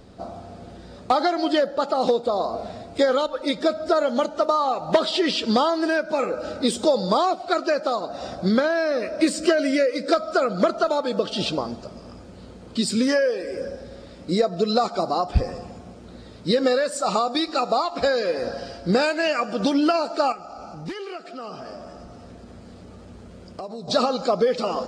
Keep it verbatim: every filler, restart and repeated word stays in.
अगर मुझे पता होता कि रब इकहत्तर मर्तबा बख्शिश मांगने पर इसको माफ कर देता, मैं इसके लिए इकहत्तर मर्तबा भी बख्शिश मांगता। किस लिए? ये अब्दुल्लाह का बाप है, ये मेरे सहाबी का बाप है, मैंने अब्दुल्लाह का दिल रखना है। अबू जहल का बेटा